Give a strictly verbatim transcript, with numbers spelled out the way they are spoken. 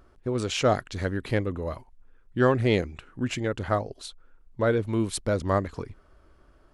It was a shock to have your candle go out. Your own hand, reaching out to Howells, might have moved spasmodically.